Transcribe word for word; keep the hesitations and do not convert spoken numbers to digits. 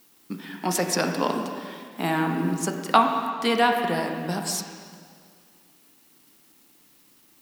om sexuellt våld. Så att, ja, det är därför det behövs.